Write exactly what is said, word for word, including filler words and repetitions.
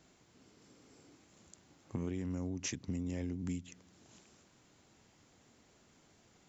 время учит меня любить.